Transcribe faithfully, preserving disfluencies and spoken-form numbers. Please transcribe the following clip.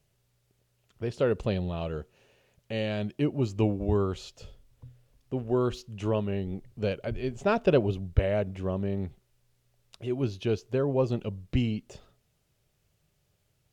they started playing louder, and it was the worst, the worst drumming that, it's not that it was bad drumming. It was just, there wasn't a beat